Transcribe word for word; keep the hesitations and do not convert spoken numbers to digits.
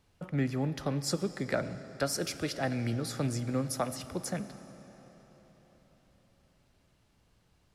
Millionen Tonnen zurückgegangen. Das entspricht einem Minus von siebenundzwanzig Prozent.